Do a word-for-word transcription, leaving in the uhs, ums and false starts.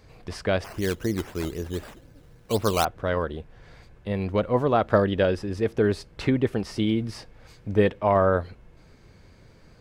discussed here previously is with overlap priority. And what overlap priority does is if there's two different seeds that are